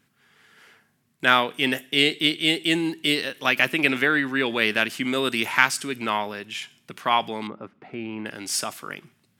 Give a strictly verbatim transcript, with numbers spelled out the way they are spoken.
Now, in, in, in, in like I think in a very real way, that humility has to acknowledge the problem of pain and suffering.